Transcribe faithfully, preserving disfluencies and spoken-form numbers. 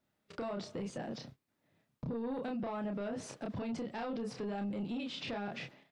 God, they said. Paul and Barnabas appointed elders for them in each church